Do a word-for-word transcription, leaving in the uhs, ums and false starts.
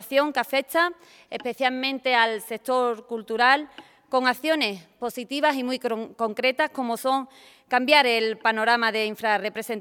que afecta especialmente al sector cultural, con acciones positivas y muy concretas, como son cambiar el panorama de infrarrepresentación